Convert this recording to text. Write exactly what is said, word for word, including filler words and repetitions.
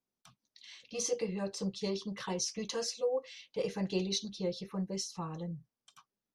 Diese gehört zum Kirchenkreis Gütersloh der Evangelischen Kirche von Westfalen.